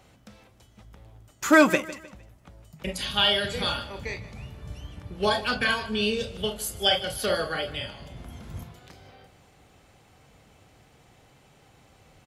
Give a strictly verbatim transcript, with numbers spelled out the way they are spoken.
Prove it. Entire time. Okay. What about me looks like a sir right now?